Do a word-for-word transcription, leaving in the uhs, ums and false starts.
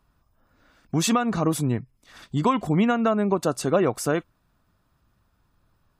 무심한 가로수님, 이걸 고민한다는 것 자체가 역사의